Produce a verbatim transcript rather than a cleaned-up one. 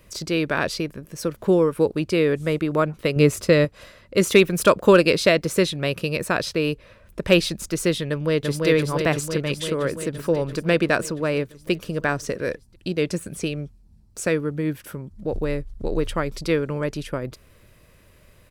to do, but actually the, the sort of core of what we do. And maybe one thing is to is to even stop calling it shared decision making. It's actually the patient's decision, and we're just and we're doing just, our best to make sure it's informed. And maybe that's a way of thinking about it that, you know, doesn't seem so removed from what we're what we're trying to do and already tried.